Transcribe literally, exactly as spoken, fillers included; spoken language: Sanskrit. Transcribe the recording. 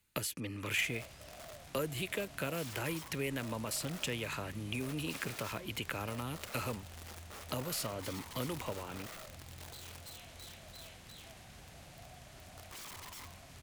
अस्मिन् वर्षे अधिककरदायित्वेन मम सञ्चयः न्यूनीकृतः इति कारणात् अहम् अवसादम् अनुभवामि।